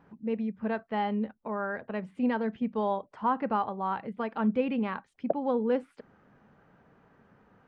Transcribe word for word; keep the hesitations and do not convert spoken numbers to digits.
maybe you put up then, or that I've seen other people talk about a lot, is like on dating apps, people will list